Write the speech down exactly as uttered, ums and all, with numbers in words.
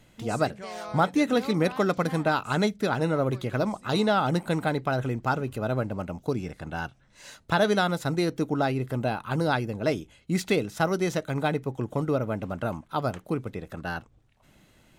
அவர் மத்திய கிழக்கில் மேற்கொள்ளப்படுகின்ற அனைத்து அணு நடவடிக்கைகளும் ஐநா அணு கண்காணிப்பாளர்களின் பார்வைக்கு வர வேண்டும் என்றும் கூறியிருக்கின்றார். பரவிலான சந்தேகத்துக்குள்ளாயிருக்கின்ற அணு ஆயுதங்களை இஸ்ரேல் சர்வதேச கண்காணிப்புக்குள் கொண்டு வர வேண்டும் என்றும் அவர் குறிப்பிட்டிருக்கின்றார்.